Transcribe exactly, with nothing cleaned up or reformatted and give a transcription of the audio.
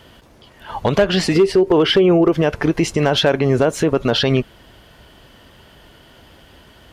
Он также свидетельствовал повышению уровня открытости нашей организации в отношении